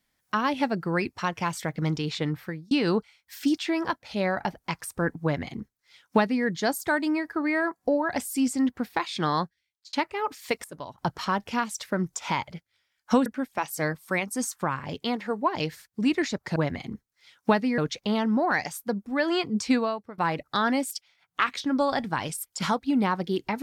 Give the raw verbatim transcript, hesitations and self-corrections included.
I have a great podcast recommendation for you featuring a pair of expert women. Whether you're just starting your career or a seasoned professional, check out Fixable, a podcast from TED. Host Professor Frances Frei and her wife, leadership coach women. Whether you're Coach Ann Morris, the brilliant duo provide honest, actionable advice to help you navigate every